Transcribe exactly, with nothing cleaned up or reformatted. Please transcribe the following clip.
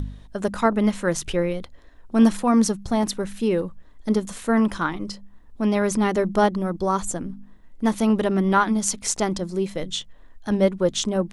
of the Carboniferous period, when the forms of plants were few, and of the fern kind, when there is neither bud nor blossom, nothing but a monotonous extent of leafage, amid which no